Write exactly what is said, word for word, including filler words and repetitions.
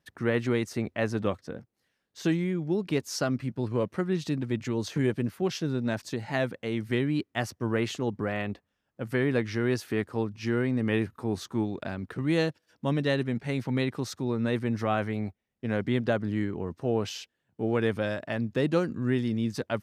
graduating as a doctor. So you will get some people who are privileged individuals who have been fortunate enough to have a very aspirational brand, a very luxurious vehicle during their medical school um, career. Mom and dad have been paying for medical school and they've been driving, you know, B M W or a Porsche or whatever, and they don't really need to up